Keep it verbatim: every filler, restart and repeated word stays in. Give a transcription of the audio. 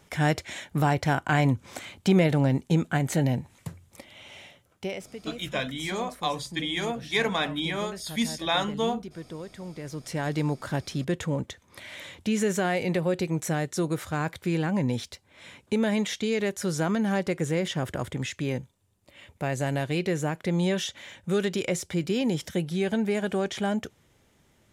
weiter ein. Die Meldungen im Einzelnen. Der S P D Italio, Austrio, Germanio, Svislando die Bedeutung der Sozialdemokratie betont. Diese sei in der heutigen Zeit so gefragt wie lange nicht. Immerhin stehe der Zusammenhalt der Gesellschaft auf dem Spiel. Bei seiner Rede sagte Miersch, würde die S P D nicht regieren, wäre Deutschland